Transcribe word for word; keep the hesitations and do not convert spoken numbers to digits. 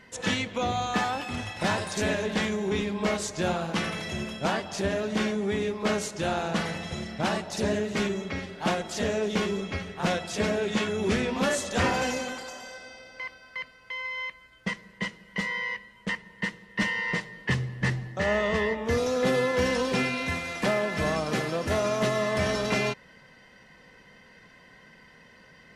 I tell you we must die. I tell you we must die. I tell you, I tell you, I tell you we must die. Oh, moon, oh, vulnerable.